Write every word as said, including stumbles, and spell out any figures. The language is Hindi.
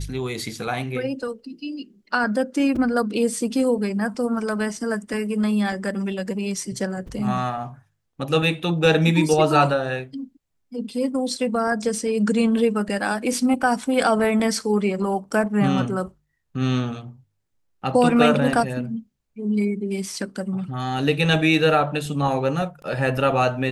इसलिए वो एसी चलाएंगे। वही तो, क्योंकि आदत ही मतलब एसी की हो गई ना, तो मतलब ऐसा लगता है कि नहीं यार गर्मी लग रही है एसी चलाते हैं। हाँ, मतलब एक तो गर्मी भी दूसरी बहुत बात, ज्यादा है। देखिए दूसरी बात जैसे ग्रीनरी वगैरह, इसमें काफी अवेयरनेस हो रही है, लोग कर रहे हैं हम्म। मतलब। हम्म। अब तो कर गवर्नमेंट रहे भी हैं काफी खैर। ले रही है इस चक्कर में। हाँ, लेकिन अभी इधर आपने सुना होगा ना, हैदराबाद में